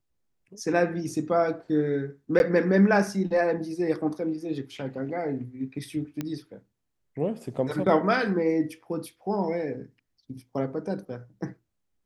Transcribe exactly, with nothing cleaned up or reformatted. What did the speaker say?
C'est la vie, c'est pas que. Même, même même là, s'il est là, elle me disait, il rentrait, il me disait, j'ai couché avec un gars, il- qu'est-ce que tu veux que je te dise, frère? Ouais, c'est comme C'est ça. normal, mais tu prends, tu prends, ouais. Tu prends la patate, frère.